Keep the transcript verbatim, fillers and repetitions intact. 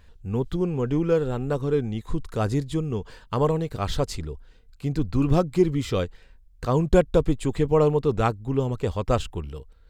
নতুন মডিউলার রান্নাঘরের নিখুঁত কাজের জন্য আমার অনেক আশা ছিল, কিন্তু দুর্ভাগ্যের বিষয়, কাউন্টারটপে চোখে পড়ার মতো দাগগুলো আমাকে হতাশ করল।